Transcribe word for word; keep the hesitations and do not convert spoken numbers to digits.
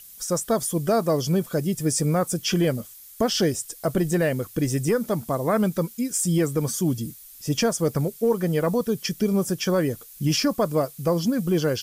В состав суда должны входить восемнадцать членов, по шесть определяемых президентом, парламентом и съездом судей. Сейчас в этом органе работают четырнадцать человек. Еще по два должны в ближайшее